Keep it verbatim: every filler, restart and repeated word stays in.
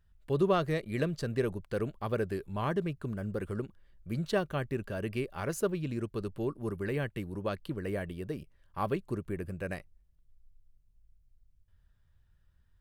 பொதுவாக இளம் சந்திரகுப்தரும் அவரது மாடு மேய்க்கும் நண்பர்களும் விஞ்சா காட்டிற்கு அருகே அரசவையில் இருப்பது போல் ஒரு விளையாட்டை உருவாக்கி விளையாடியதை அவை குறிப்பிடுகின்றன.